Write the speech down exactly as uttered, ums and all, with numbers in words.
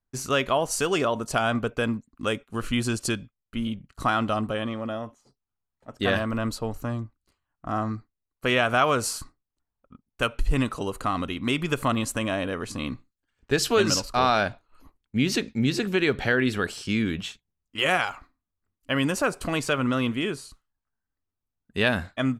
is like all silly all the time, but then like refuses to be clowned on by anyone else. That's kind yeah. of Eminem's whole thing. Um, but yeah, that was the pinnacle of comedy. Maybe the funniest thing I had ever seen. This was uh, music music video parodies were huge. Yeah. I mean, this has twenty-seven million views. Yeah. And